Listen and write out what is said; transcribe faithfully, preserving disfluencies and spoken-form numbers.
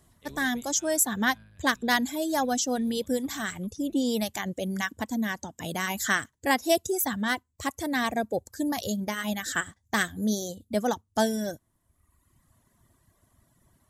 ก็ตามก็ช่วยสามารถผลักดันให้เยาวชนมีพื้นฐานที่ดีในการเป็นนักพัฒนาต่อไปได้ค่ะประเทศที่สามารถพัฒนาระบบขึ้นมาเองได้นะคะต่างมี developer